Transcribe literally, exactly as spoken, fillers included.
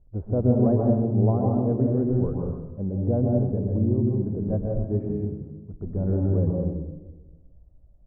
The Southern riflemen line every earthwork, and the guns have been wheeled into the best position, with the gunners ready.